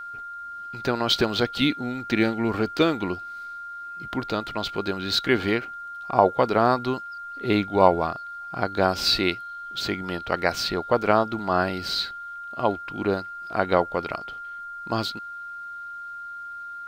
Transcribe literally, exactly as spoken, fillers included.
Então nós temos aqui um triângulo retângulo e, portanto, nós podemos escrever a ao quadrado é igual a H C, o segmento H C ao quadrado, mais a altura H ao quadrado. Mas